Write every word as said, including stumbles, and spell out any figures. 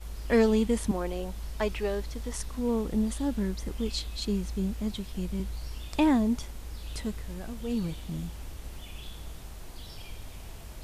Early this morning, I drove to the school in the suburbs at which she is being educated, and took her away with me.